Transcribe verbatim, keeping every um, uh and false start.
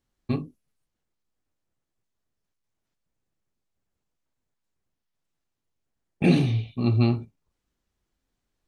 Hm? Mhm.